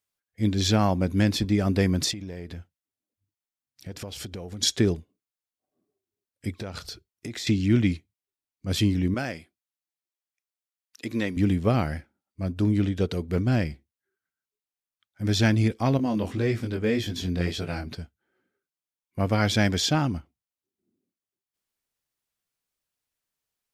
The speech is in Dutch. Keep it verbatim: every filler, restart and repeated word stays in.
in de zaal met mensen die aan dementie leden. Het was verdovend stil. Ik dacht, ik zie jullie, maar zien jullie mij? Ik neem jullie waar, maar doen jullie dat ook bij mij? En we zijn hier allemaal nog levende wezens in deze ruimte. Maar waar zijn we samen?